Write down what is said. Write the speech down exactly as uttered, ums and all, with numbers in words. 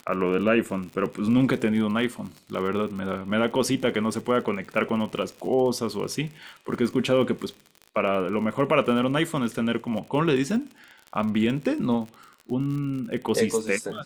a lo del iPhone, pero pues nunca he tenido un iPhone, la verdad me da, me da cosita que no se pueda conectar con otras cosas o así, porque he escuchado que pues para lo mejor para tener un iPhone es tener como, ¿cómo le dicen? Ambiente, no, un ecosistema, ecosistema.